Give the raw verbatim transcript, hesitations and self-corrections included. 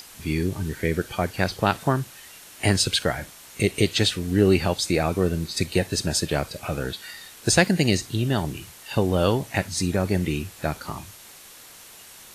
review on your favorite podcast platform, and subscribe. It, it just really helps the algorithm to get this message out to others. The second thing is email me, hello at z dog m d dot com.